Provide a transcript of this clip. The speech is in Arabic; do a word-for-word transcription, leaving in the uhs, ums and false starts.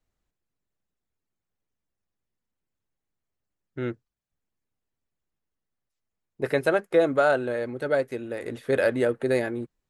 مم. ده كان سنة كام بقى ال- متابعة ال- الفرقة دي او كده يعني؟